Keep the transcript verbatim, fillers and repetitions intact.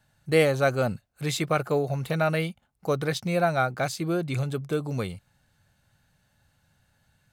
दे जागोन रिसिभारखौ हमथेनानै गडरेजनि राङा गासिबो दिहुनजोबदो गुमै।